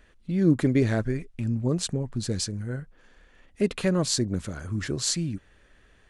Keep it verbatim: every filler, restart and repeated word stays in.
You can be happy in once more possessing her. It cannot signify who shall see you.